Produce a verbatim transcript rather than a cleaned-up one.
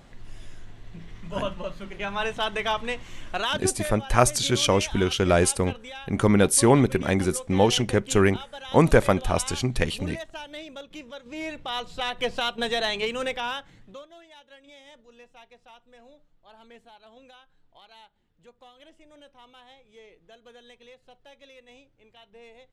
ist die fantastische schauspielerische Leistung in Kombination mit dem eingesetzten Motion Capturing und der fantastischen Technik. जो कांग्रेस इन्होंने थामा है ये दल बदलने के लिए, सत्ता के लिए नहीं, इनका ध्येय है